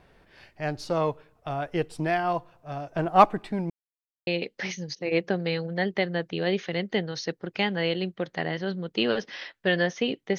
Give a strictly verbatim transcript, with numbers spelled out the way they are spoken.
And so uh, it's now uh, an opportune. Eh, pues no sé, tomé una alternativa diferente, no sé por qué a nadie le importará esos motivos, pero no así.